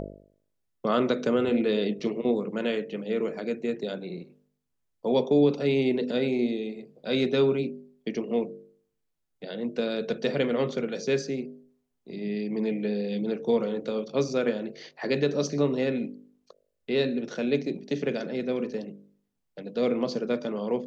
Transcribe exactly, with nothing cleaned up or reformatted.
وعندك كمان ال- الجمهور، منع الجماهير والحاجات ديت يعني. هو قوة أي أي أي دوري في جمهور. يعني أنت أنت بتحرم العنصر الأساسي إيه، من ال- من الكورة. يعني أنت بتهزر يعني. الحاجات ديت أصلا هي ال- هي اللي بتخليك بتفرق عن أي دوري تاني. يعني الدوري المصري ده كان معروف